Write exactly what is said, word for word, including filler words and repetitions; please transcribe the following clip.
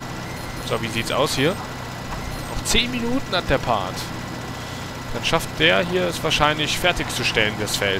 So, wie sieht's aus hier? Noch zehn Minuten hat der Part. Dann schafft der hier es wahrscheinlich fertigzustellen, das Feld.